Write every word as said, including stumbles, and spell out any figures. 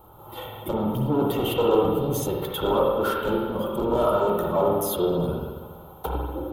Im Biotechnologiesektor besteht noch immer eine Grauzone.